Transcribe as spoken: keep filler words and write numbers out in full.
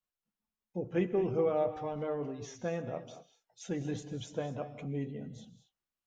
For people who are primarily stand-ups, see List of stand-up comedians.